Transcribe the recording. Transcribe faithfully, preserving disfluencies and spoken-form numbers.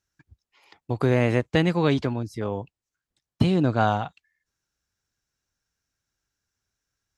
僕ね、絶対猫がいいと思うんですよ。っていうのが、